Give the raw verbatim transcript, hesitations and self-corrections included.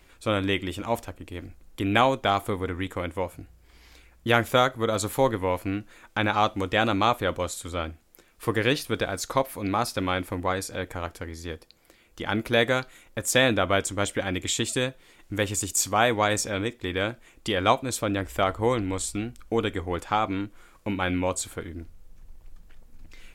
sondern lediglich in Auftrag gegeben. Genau dafür wurde Rico entworfen. Young Thug wird also vorgeworfen, eine Art moderner Mafia-Boss zu sein. Vor Gericht wird er als Kopf und Mastermind von Y S L charakterisiert. Die Ankläger erzählen dabei zum Beispiel eine Geschichte, in welcher sich zwei Y S L-Mitglieder die Erlaubnis von Young Thug holen mussten oder geholt haben, um einen Mord zu verüben.